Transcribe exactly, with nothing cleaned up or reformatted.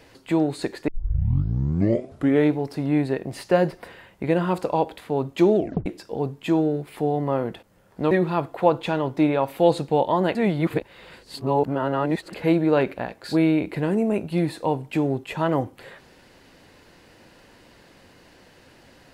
dual sixteen, be able to use it. Instead, you're going to have to opt for dual or dual four mode. Now, I do have quad channel D D R four support on it. Do you fit? So, man, I used Kaby Lake X. We can only make use of dual channel.